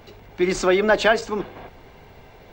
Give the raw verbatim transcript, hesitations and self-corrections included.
перед своим начальством.